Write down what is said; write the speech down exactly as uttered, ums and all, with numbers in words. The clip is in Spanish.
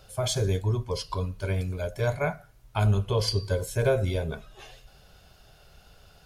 Fase de grupos contra Inglaterra anotó su tercera diana.